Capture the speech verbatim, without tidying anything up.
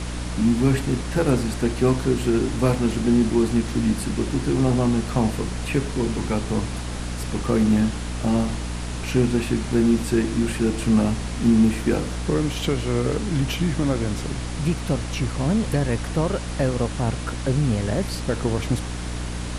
I właśnie teraz jest taki okres, że ważne, żeby nie było znieczulicy, bo tutaj u nas mamy komfort, ciepło, bogato, spokojnie, a przyjeżdża się w granicę i już się zaczyna inny świat. Powiem szczerze, liczyliśmy na więcej. Wiktor Cichoń, dyrektor Europark Mielec. Jako właśnie